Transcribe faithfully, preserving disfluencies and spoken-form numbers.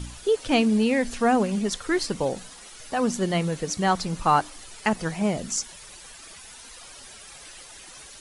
He came near throwing his crucible, that was the name of his melting pot, at their heads.